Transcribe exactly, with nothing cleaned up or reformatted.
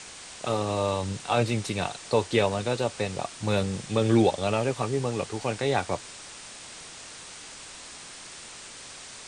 เอ่อเอาจริงๆอ่ะโตเกียวมันก็จะเป็นแบบเมืองเมืองหลวงอะเนาะด้วยความที่เมืองหลวงทุกคนก็อยากแบบ